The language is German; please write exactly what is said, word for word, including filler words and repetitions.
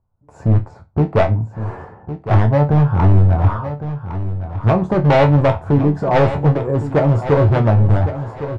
begann. Aber der Reihe nach. Samstagmorgen wacht Felix auf und er ist ganz durcheinander.